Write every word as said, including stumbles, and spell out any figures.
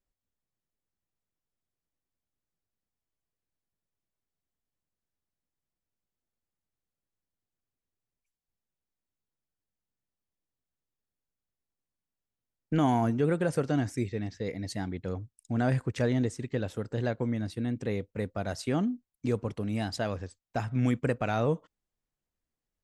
No, yo creo que la suerte no existe en ese, en ese ámbito. Una vez escuché a alguien decir que la suerte es la combinación entre preparación y oportunidad, ¿sabes? Estás muy preparado